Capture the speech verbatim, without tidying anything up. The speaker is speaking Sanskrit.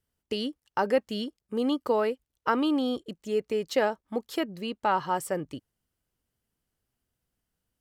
मट्टी, अगती, मिनिकोय्, अमिनी इत्येते च मुख्यद्वीपाः सन्ति।